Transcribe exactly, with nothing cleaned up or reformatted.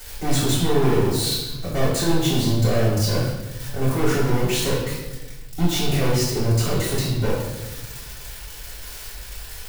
These were small wheels, about two inches in diameter and a quarter of an inch thick, each encased in a tight-fitting bob.